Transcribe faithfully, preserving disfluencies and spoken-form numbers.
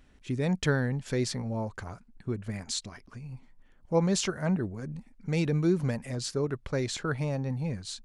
She then turned, facing Walcott, who advanced slightly, while Mister Underwood made a movement as though to place her hand in his.